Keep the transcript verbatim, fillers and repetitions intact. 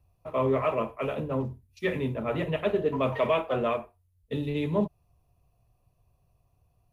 أو يعرف على أنه شو يعني أن هذه يعني عدد المركبات طلاب اللي ممكن